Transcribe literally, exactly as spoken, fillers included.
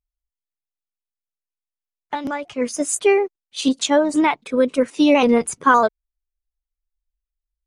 Unlike her sister, she chose not to interfere in its politics.